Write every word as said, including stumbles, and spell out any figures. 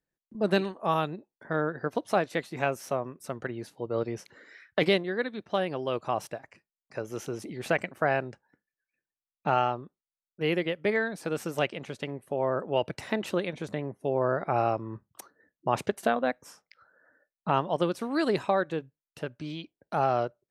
But then on her her flip side, she actually has some some pretty useful abilities. Again, you're gonna be playing a low-cost deck, 'cause this is your second friend. Um, they either get bigger, so this is, like, interesting for well, potentially interesting for, um, Mosh Pit style decks. Um, although it's really hard to to beat, uh